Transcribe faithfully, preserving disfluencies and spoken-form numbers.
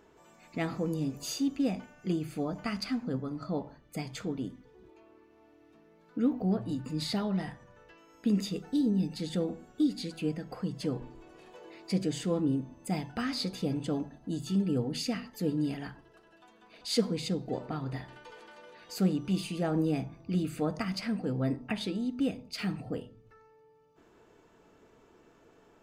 然后念七遍礼佛大忏悔文后再处理。如果已经烧了，并且意念之中一直觉得愧疚，这就说明在八十天中已经留下罪孽了，是会受果报的，所以必须要念礼佛大忏悔文二十一遍忏悔。